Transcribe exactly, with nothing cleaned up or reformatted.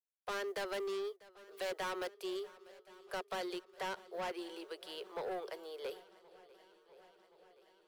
ꯄꯥꯟꯗꯚꯅꯤ, ꯚꯦꯗꯥꯃꯇꯤ, ꯀꯄꯥꯂꯤꯛꯇ ꯋꯥꯔꯤ ꯂꯤꯕꯒꯤ ꯃꯑꯣꯡ ꯑꯅꯤ ꯂꯩ꯫